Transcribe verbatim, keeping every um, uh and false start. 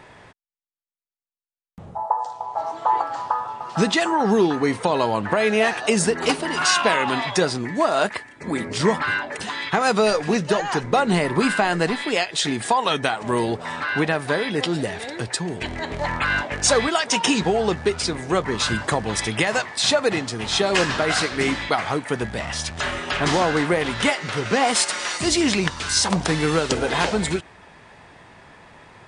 The general rule we follow on Brainiac is that if an experiment doesn't work, we drop it. However, with Doctor Bunhead, we found that if we actually followed that rule, we'd have very little left at all. So we like to keep all the bits of rubbish he cobbles together, shove it into the show and basically, well, hope for the best. And while we rarely get the best, there's usually something or other that happens which